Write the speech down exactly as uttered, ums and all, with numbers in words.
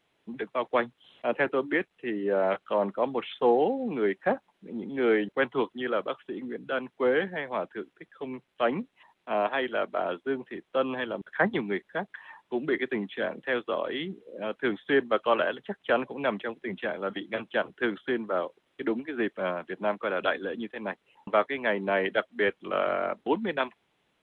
được bao quanh. À, theo tôi biết thì à, còn có một số người khác, những người quen thuộc như là bác sĩ Nguyễn Đan Quế hay Hòa thượng Thích Không Tánh, à, hay là bà Dương Thị Tân hay là khá nhiều người khác cũng bị cái tình trạng theo dõi à, thường xuyên, và có lẽ là chắc chắn cũng nằm trong tình trạng là bị ngăn chặn thường xuyên vào cái đúng cái dịp à, Việt Nam coi là đại lễ như thế này. Vào cái ngày này, đặc biệt là bốn mươi năm